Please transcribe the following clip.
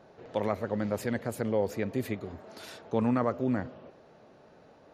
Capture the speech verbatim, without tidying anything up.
por las recomendaciones que hacen los científicos, con una vacuna